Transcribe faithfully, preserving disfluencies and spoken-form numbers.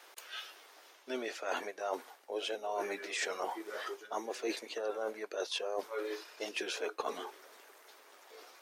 نمیفهمیدم اوج ناامیدیشونو، اما فکر میکردم یه بچه هم اینجور فکر کنه.